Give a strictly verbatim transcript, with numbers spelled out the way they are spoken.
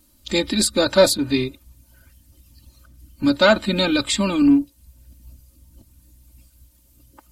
તેત્રીસ ગાથા સુધી મતાર્થીના લક્ષણોનું